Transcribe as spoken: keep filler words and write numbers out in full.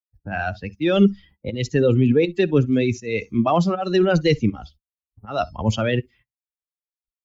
esta sección. En este dos mil veinte, pues me dice, vamos a hablar de unas décimas. Nada, vamos a ver